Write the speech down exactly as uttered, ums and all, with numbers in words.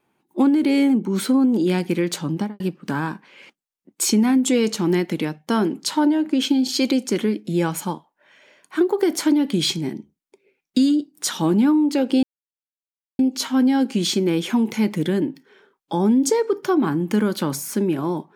오늘은 무서운 이야기를 전달하기보다 지난주에 전해드렸던 처녀귀신 시리즈를 이어서 한국의 처녀귀신은 이 전형적인 처녀귀신의 형태들은 언제부터 만들어졌으며